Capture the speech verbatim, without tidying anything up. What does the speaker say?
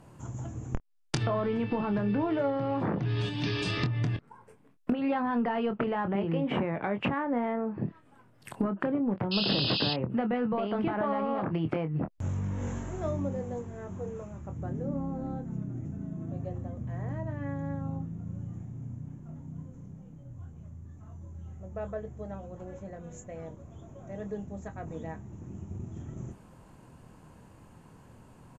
Panoorin niyo po hanggang dulo. Pamilyang Hanggayo Pilapil. Like and share our channel. Huwag kalimutang mag-subscribe. The bell button para laging updated. Hello, magandang hapon mga kabalot. Magandang araw. Magbabalot po ng uling sila mister. Pero dun po sa kabila.